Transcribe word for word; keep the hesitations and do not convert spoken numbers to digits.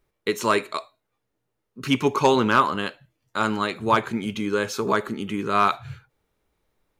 it's like people call him out on it, and like, why couldn't you do this or why couldn't you do that?